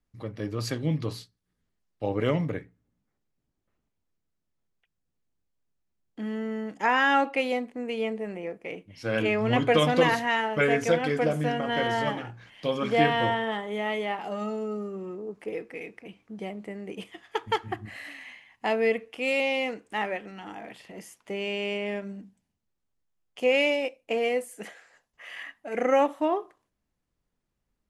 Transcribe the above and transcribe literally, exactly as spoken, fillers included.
cincuenta y dos segundos. Pobre hombre. Mm, ah, ok, ya entendí, ya entendí, ok. O sea, el Que una muy persona, tontos ajá, o sea, que piensa que una es la misma persona persona, todo el tiempo. ya, ya, ya, oh, ok, ok, ok, ya entendí. A ver, ¿qué? A ver, no, a ver, este, ¿qué es rojo